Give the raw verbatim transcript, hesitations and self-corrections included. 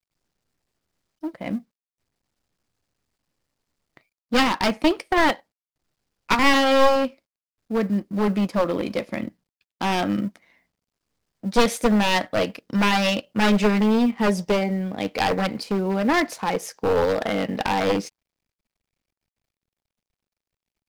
Okay. Yeah, I think that I would would be totally different. Um, just in that, like, my my journey has been, like, I went to an arts high school and I